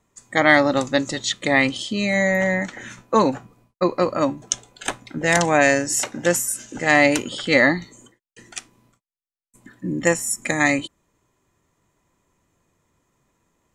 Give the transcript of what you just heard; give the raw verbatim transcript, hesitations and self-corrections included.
Got our little vintage guy here. Oh, oh, oh, oh. There was this guy here. This guy.